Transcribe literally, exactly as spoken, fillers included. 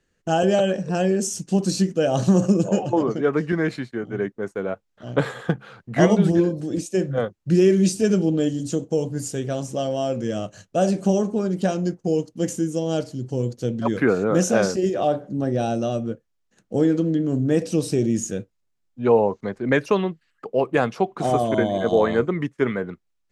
Her yer her yer spot ışıkla yanmalı. Olur ya da güneş ışığı direkt mesela. Ama Gündüz bu, bu işte gece. Blair Witch'te de bununla ilgili çok korkunç sekanslar vardı ya. Bence korku oyunu kendini korkutmak istediği zaman her türlü korkutabiliyor. Yapıyor değil mi? Mesela Evet. şey aklıma geldi abi. Oynadım mı bilmiyorum. Metro serisi. Yok Metro. Metro'nun o, yani çok kısa süreliğine bu Aa. oynadım, bitirmedim.